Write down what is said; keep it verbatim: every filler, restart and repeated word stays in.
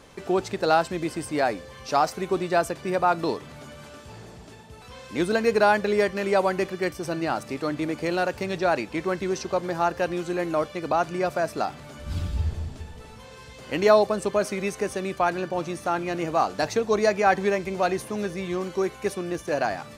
Coach की तलाश में बीसीसीआई, शास्त्री को दी जा सकती है बागडोर। न्यूजीलैंड के ग्रांट एलियट ने लिया वनडे क्रिकेट से संन्यास, टी ट्वेंटी में खेलना रखेंगे जारी। टी ट्वेंटी विश्व कप में हारकर न्यूजीलैंड लौटने के बाद लिया फैसला। इंडिया ओपन सुपर सीरीज के सेमीफाइनल में पहुंची सानिया नेहवाल, दक्षिण कोरिया की आठवीं रैंकिंग वाली सुंग जी यून को इक्कीस उन्नीस से हराया।